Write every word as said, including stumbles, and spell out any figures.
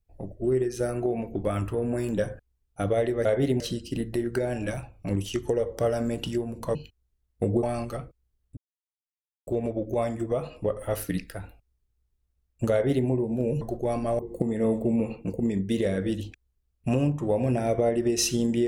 okuweereza ng'omu ku bantu omwenda abaali babiri bakiikiridde Uganda mu lukiiko lwa Paalamenti y'omukago ogw'eggwanga gw'omu bugwanjuba bwa Afirika nga abiri mu lumu gw'amawanga kkumi n'ogumu nkumi bbiri abiri muntu wamu n'abaali beesimbye